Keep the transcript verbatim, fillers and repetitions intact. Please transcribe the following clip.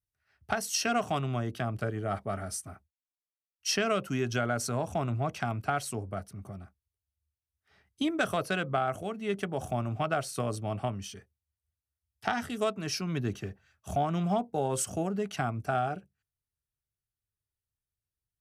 پس چرا خانم‌های کمتری رهبر هستن؟ چرا توی جلسه ها خانم‌ها کمتر صحبت میکنن؟ این به خاطر برخوردیه که با خانم‌ها در سازمان‌ها میشه. تحقیقات نشون میده که خانم‌ها بازخورد کمتر